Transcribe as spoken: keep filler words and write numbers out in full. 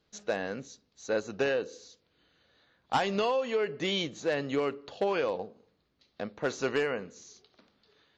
stance says this, I know your deeds and your toil and perseverance,